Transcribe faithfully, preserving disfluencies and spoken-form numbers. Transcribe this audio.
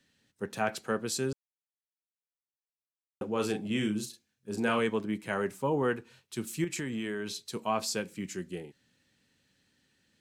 for tax purposes that wasn't used is now able to be carried forward to future years to offset future gain.